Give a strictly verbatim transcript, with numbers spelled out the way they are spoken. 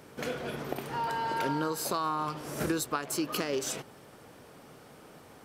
A new song produced by T K.